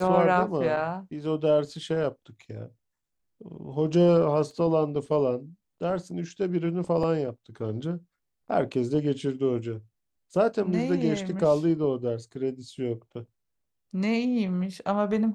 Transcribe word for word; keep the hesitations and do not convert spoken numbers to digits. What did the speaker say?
vardı ama Coğrafya. biz o dersi şey yaptık ya. Hoca hastalandı falan. Dersin üçte birini falan yaptık anca. Herkes de geçirdi hoca. Zaten Ne bizde geçti iyiymiş. kaldıydı o ders. Kredisi yoktu. Ne iyiymiş. Ama benim